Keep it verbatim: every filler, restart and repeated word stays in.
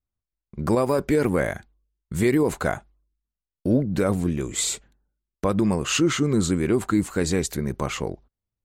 Глава первая. Веревка. «Удавлюсь», — подумал Шишин и за веревкой в хозяйственный пошел.